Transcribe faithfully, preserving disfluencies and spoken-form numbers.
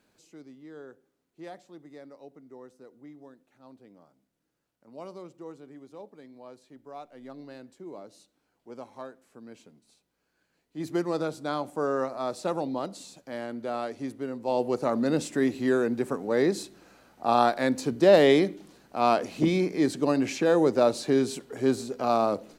Through the year, he actually began to open doors that we weren't counting on. And one of those doors that he was opening was he brought a young man to us with a heart for missions. He's been with us now for uh, several months, and uh, he's been involved with our ministry here in different ways. Uh, and today, uh, he is going to share with us his, his uh,